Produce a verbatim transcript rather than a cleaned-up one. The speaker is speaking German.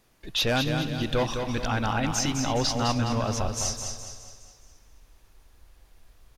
Czerny jedoch mit einer einzigen Ausnahme nur Ersatz.